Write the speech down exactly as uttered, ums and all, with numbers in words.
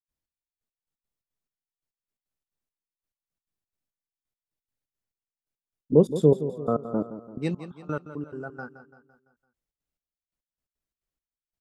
بص هو دي المرحلة الأولى اللي أنا